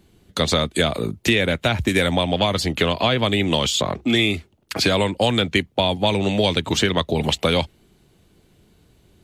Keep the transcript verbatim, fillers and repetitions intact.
ja tiede, tähtitieden maailma varsinkin on aivan innoissaan. Niin. Siellä on onnentippaa valunut muualta kuin silmäkulmasta jo